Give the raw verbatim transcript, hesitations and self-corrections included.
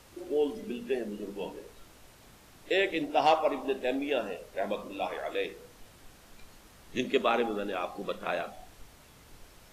कौल मिलते हैं बुजुर्गों में। एक इंतहा पर इब्न तैमिया है रहमतुल्लाह अलैह, जिनके बारे में मैंने आपको बताया।